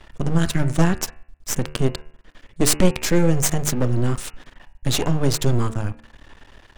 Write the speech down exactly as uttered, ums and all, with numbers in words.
"For the matter of that," said Kid, "you speak true and sensible enough, as you always do, mother.